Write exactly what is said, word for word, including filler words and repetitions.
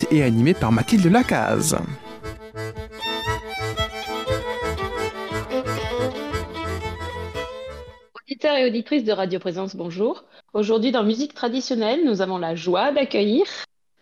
et animé par Mathilde Lacaze. Auditeurs et auditrices de Radio Présence, bonjour. Aujourd'hui dans Musique traditionnelle, nous avons la joie d'accueillir